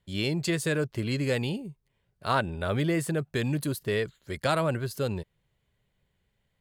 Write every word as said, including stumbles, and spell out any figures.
ఏం చేసారో తెలీదుగానీ, ఆ నమిలేసిన పెన్ను చూస్తే వికారం అనిపిస్తోంది.